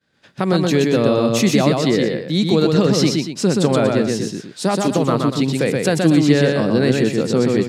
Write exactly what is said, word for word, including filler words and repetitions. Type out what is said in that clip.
他们觉得去了解敌国的特性是很重要的一件事，所以他主动拿出经费赞助一些呃人类学者、社会学